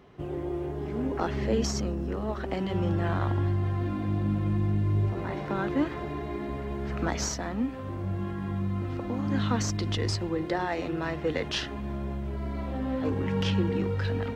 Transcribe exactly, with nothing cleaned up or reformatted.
You are facing your enemy now. For my father, for my son, for all the hostages who will die in my village. I will kill you, Colonel.